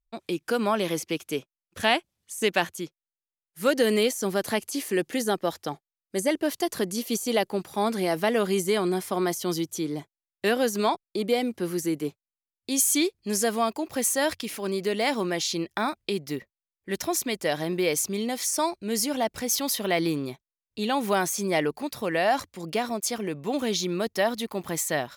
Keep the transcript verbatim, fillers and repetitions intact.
et comment les respecter. Prêt? C'est parti! Vos données sont votre actif le plus important, mais elles peuvent être difficiles à comprendre et à valoriser en informations utiles. Heureusement, I B M peut vous aider. Ici, nous avons un compresseur qui fournit de l'air aux machines un et deux. Le transmetteur M B S mille neuf cents mesure la pression sur la ligne. Il envoie un signal au contrôleur pour garantir le bon régime moteur du compresseur.